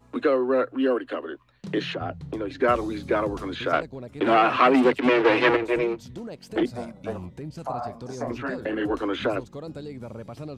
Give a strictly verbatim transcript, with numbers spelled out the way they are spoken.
we got we already covered it. His shot, you know, he's got to he's got to work on the shot. You know, I highly recommend that him and Denny and they work on the shot.